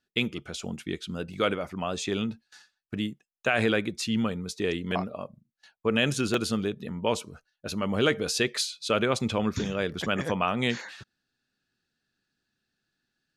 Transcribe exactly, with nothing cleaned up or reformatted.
enkeltpersonsvirksomheder. De gør det i hvert fald meget sjældent, fordi der er heller ikke et team at investere i, men ja. og, på den anden side, så er det sådan lidt, jamen, vores, altså man må heller ikke være seks, så er det også en tommelfingerregel, hvis man er for mange, ikke?